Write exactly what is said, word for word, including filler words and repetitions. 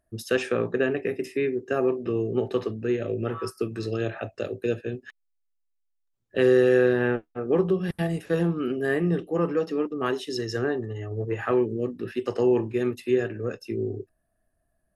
مستشفى او كده هناك اكيد في بتاع برضه نقطه طبيه او مركز طبي صغير حتى او كده، فاهم؟ آه برضه يعني فاهم ان الكوره دلوقتي برضه ما عادش زي زمان، يعني هو بيحاول برضه في تطور جامد فيها دلوقتي،